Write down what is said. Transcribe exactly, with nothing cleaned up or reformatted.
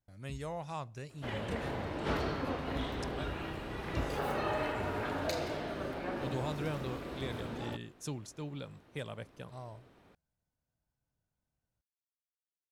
Men jag hade ingen. Och då hade du ändå legat i solstolen hela veckan. Ja.